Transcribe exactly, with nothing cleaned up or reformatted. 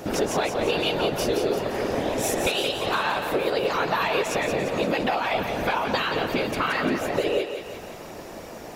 Just like being able to skate uh, freely on the ice, and even though I fell down a few times, the